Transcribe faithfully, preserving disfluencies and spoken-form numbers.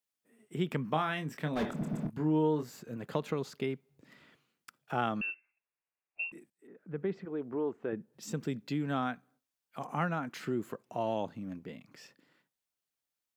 he combines kind of like rules and the cultural scape. Um, they're basically rules that simply do not, are not true for all human beings.